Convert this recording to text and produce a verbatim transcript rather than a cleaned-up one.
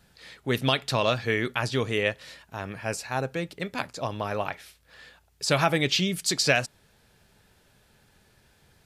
with Mike Toller, who, as you'll hear, um, has had a big impact on my life. So having achieved success